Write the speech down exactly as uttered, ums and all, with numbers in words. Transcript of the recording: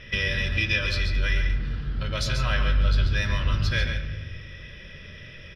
Neid videosid või väga sõna ei võta sel teemal, on see,